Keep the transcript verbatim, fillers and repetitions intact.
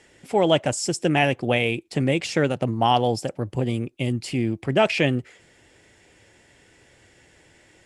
for like a systematic way to make sure that the models that we're putting into production